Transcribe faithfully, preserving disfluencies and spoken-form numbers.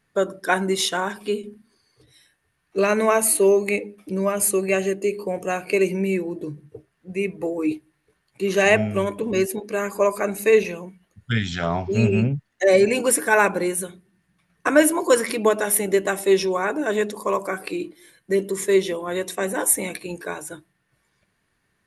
para carne de charque. Lá no açougue, no açougue a gente compra aqueles miúdos de boi, que já é Hum, pronto mesmo para colocar no feijão. feijão. E, Uhum. é, e linguiça calabresa. A mesma coisa que bota assim dentro da feijoada, a gente coloca aqui dentro do feijão. A gente faz assim aqui em casa.